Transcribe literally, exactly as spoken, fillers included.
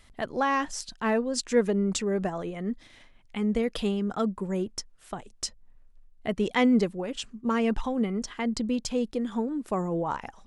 At last I was driven to rebellion, and there came a great fight, at the end of which my opponent had to be taken home for a while.